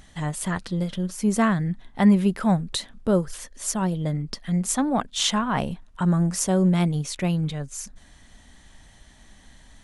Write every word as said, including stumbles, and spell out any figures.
There sat little Suzanne and the Vicomte, both silent and somewhat shy among so many strangers.